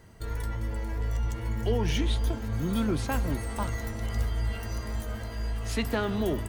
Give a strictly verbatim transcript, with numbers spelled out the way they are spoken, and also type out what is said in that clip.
Au juste, nous ne le savons pas. C'est un mot